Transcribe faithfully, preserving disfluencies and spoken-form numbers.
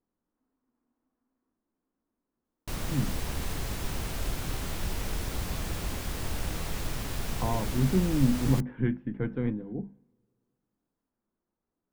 음. 아, 무슨 음악 들을지 결정했냐고?